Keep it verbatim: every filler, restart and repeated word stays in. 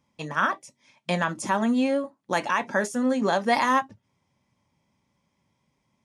not. And I'm telling you, like, I personally love the app.